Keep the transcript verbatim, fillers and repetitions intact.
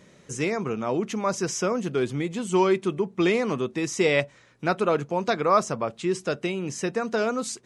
Em dezembro, na última sessão de dois mil e dezoito do Pleno do T C E. Natural de Ponta Grossa, Batista tem setenta anos